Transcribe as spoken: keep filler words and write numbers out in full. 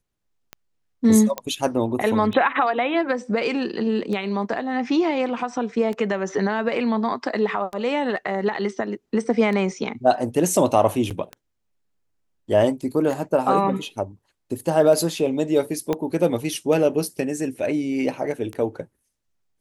بس هو امم. مفيش حد موجود فوق. المنطقة حواليا بس، باقي ال... ال- يعني المنطقة اللي أنا فيها هي اللي حصل فيها كده، بس إنما باقي المناطق اللي حواليا لا, لا لسه لسه فيها ناس يعني. لا انت لسه ما تعرفيش بقى، يعني انت كل الحته اللي حواليك اه. مفيش حد. تفتحي بقى سوشيال ميديا وفيسبوك وكده، مفيش ولا بوست نزل في اي حاجه في الكوكب.